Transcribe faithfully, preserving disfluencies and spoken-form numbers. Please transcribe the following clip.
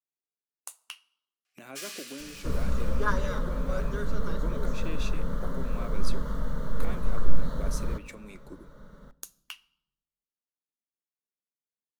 Nihaza kugwa enjura erimu neegwa amaani kuruga omu kasheeshe mpaka omu mwabazyo kandi haguma hagwasire bicu omu iguru.